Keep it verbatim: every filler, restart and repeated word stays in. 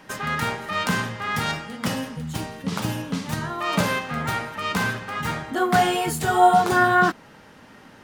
The way you stole my